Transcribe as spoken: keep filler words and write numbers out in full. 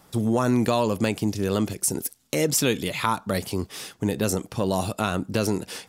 one goal of making it to the Olympics, and it's absolutely heartbreaking when it doesn't pull off, um, doesn't